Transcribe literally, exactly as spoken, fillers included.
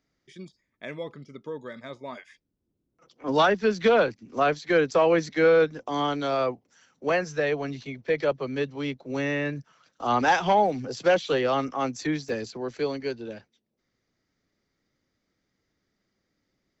And welcome to the program. How's life? Life is good. Life's good. It's always good on uh, Wednesday when you can pick up a midweek win um, at home, especially on, on Tuesday. So we're feeling good today.